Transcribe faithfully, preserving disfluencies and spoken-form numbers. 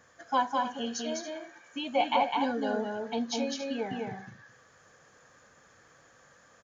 Classification, see the ethnologue entry here.